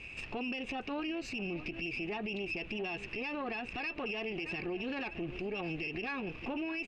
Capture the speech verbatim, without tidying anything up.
Conversatorios y multiplicidad de iniciativas creadoras para apoyar el desarrollo de la cultura underground, como es